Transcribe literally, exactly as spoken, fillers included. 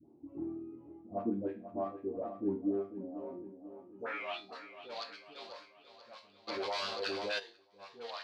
I've been making my mind for about four years now. And I feel like I feel like I feel like I feel like I feel like